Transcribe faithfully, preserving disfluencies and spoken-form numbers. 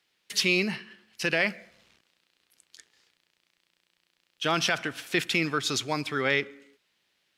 fifteen today. John chapter fifteen, verses one through eight.